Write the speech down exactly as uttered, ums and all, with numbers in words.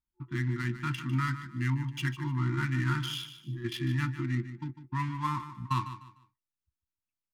zuten gaitasunak neurtzeko berariaz diseinaturiko proba da.